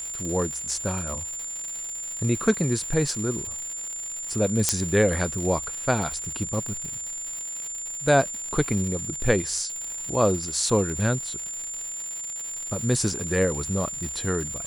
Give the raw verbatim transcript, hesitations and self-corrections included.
towards the stile, and he quickened his pace a little, so that Missus Adair had to walk fast to keep up with him. That quickening of the pace was a sort of answer, but Missus Adair was not deterred by